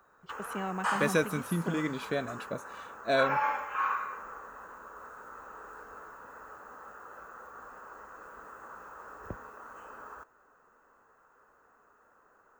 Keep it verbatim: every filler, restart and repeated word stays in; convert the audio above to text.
Tipo assim, é uma casa Besser als eine Teamkollegin nicht fair, nein, Spaß. Ähm,